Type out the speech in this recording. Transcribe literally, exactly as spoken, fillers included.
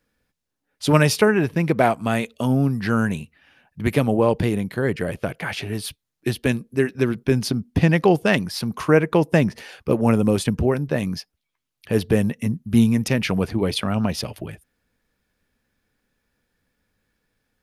So when I started to think about my own journey to become a well-paid encourager, I thought, gosh, it is, it's been, there, there have been some pinnacle things, some critical things, but one of the most important things has been in being intentional with who I surround myself with.